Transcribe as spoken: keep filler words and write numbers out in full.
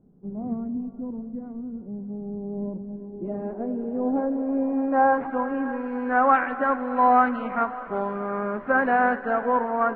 الله ترجع الأمور. يا أيها الناس إن وعد الله حق فلا تغرن